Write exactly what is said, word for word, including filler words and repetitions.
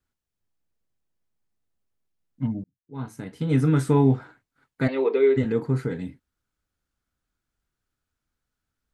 嗯，哇塞，听你这么说，我感觉我都有点流口水了。